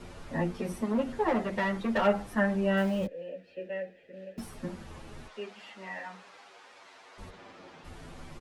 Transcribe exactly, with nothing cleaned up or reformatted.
Yani kesinlikle öyle. Bence de artık sen de yani e, şeyler düşünmelisin diye düşünüyorum.